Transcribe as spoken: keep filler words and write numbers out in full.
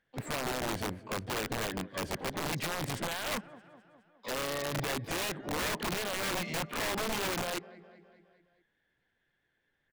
the fine memories of, of Derek Martin as a Clipper. He joins us now. And uh, Derek, welcome in. I know you called in the other night.